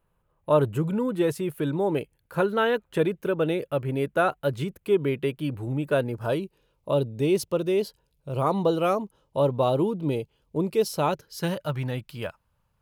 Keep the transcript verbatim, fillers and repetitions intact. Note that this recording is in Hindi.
और जुगनू जैसी फ़िल्मों में खलनायक चरित्र बने अभिनेता अजीत के बेटे की भूमिका निभाई और देस परदेस, राम बलराम और बारूद में उनके साथ सह अभिनय किया।